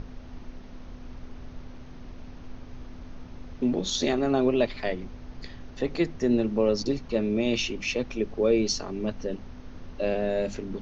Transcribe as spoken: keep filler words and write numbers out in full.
بص يعني انا اقول لك حاجه. فكره ان البرازيل كان ماشي بشكل كويس عامه آه، في البطوله